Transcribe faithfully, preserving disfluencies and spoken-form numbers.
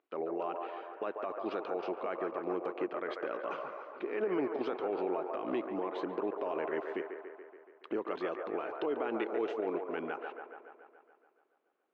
Ja luullaan laittaa kuset housuun kaikilta muilta kitaristeilta. Enemmän kuset housuun laittaa Mick Marsin brutaali riffi, joka sieltä tulee. Toi bändi olisi voinut mennä